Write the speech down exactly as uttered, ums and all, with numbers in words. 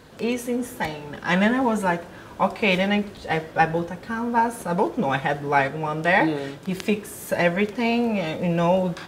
It's insane. And then I was like, okay, then I, I, I bought a canvas. I bought, no, I had like one there. Mm. He fixed everything, you know,